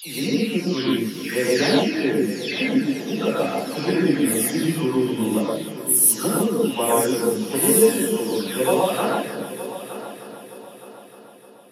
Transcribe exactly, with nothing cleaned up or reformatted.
Yeni teknoloji ve genellikle şimdi mutlaka kabul edilmesi bir sorumluluğu var. Nasıl varlığın, soruları sorun, cevaplar